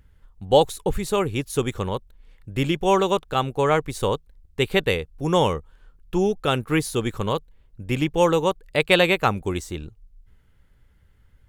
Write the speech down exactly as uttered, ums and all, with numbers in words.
Box অফিচৰ hit ছবিখনত দিলীপৰ লগত কাম কৰাৰ পিছত তেখেতে পুনৰ টু কান্ট্ৰিজ ছবিখনত দিলীপৰ লগত একেলগে কাম কৰিছিল।